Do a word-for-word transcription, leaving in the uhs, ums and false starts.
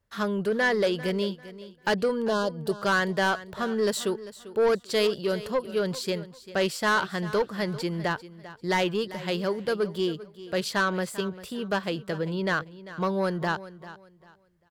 ꯍꯪꯗꯨꯅ ꯂꯩꯒꯅꯤ, ꯑꯗꯨꯝꯅ ꯗꯨꯀꯥꯟꯗ ꯐꯝꯂꯁꯨ ꯄꯣꯠ ꯆꯩ ꯌꯣꯟꯊꯣꯛ ꯌꯣꯟꯁꯤꯟ ꯄꯩꯁꯥ ꯍꯟꯗꯣꯛ ꯍꯟꯖꯤꯟꯗ ꯂꯥꯏꯔꯤꯛ ꯍꯩꯍꯧꯗꯕꯒꯤ ꯄꯩꯁꯥ ꯃꯁꯤꯡ ꯊꯤꯕ ꯍꯩꯇꯕꯅꯤꯅ ꯃꯉꯣꯟꯗ